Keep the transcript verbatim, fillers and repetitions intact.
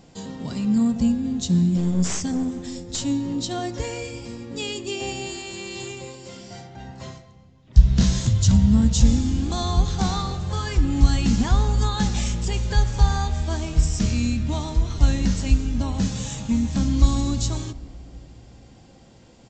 為我點綴人生存在的意義，從來全無後悔，唯有愛值得花費時光去靜待，緣分無從。